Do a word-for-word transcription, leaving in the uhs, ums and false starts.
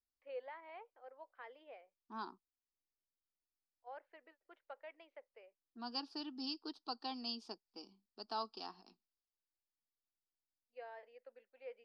ठेला है और वो खाली है, हाँ। और फिर भी कुछ पकड़ नहीं सकते। मगर फिर भी कुछ पकड़ नहीं सकते। बताओ क्या है। यार ये तो बिल्कुल ही अजीब